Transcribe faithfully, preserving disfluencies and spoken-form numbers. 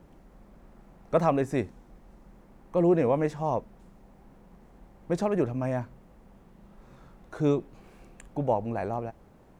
ก็ทำเลยสิก็รู้เนี่ยว่าไม่ชอบไม่ชอบแล้วอยู่ทำไมอะคือกูบอกมึงหลายรอบแล้ว